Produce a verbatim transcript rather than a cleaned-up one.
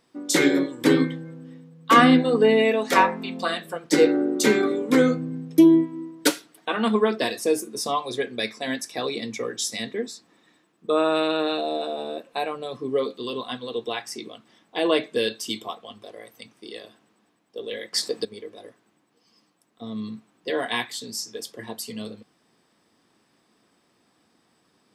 to root. I'm a little happy plant from tip to root. I don't know who wrote that. It says that the song was written by Clarence Kelly and George Sanders, but I don't know who wrote the little I'm a Little Black Seed one. I like the Teapot one better. I think the uh, the lyrics fit the meter better. Um, there are actions to this. Perhaps you know them.